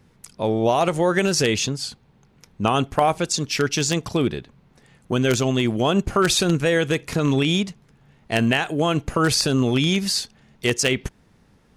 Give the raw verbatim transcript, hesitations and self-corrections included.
A lot of organizations, nonprofits and churches included, when there's only one person there that can lead and that one person leaves, it's a